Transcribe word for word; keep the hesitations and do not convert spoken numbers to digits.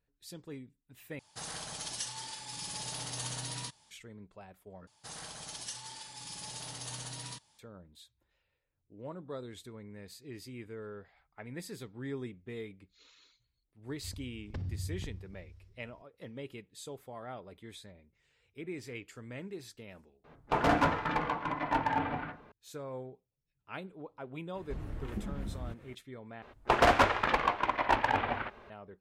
Simply think streaming platform turns. Warner Brothers doing this is either, I mean, this is a really big, risky decision to make and and make it so far out, like you're saying. It is a tremendous gamble. So I, we know that the returns on H B O Max now they're